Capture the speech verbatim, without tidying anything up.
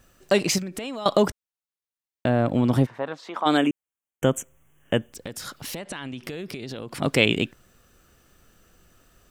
Ik zit meteen wel ook... Uh, om het nog even verder te psychoanalyse... dat het, het vette aan die keuken is ook van... Oké, okay, ik...